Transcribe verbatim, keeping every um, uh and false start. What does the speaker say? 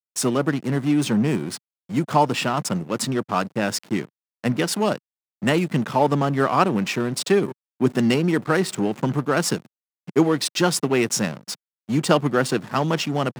celebrity interviews, or news, you call the shots on what's in your podcast queue. And guess what? Now you can call them on your auto insurance too, with the Name Your Price tool from Progressive. It works just the way it sounds. You tell Progressive how much you want to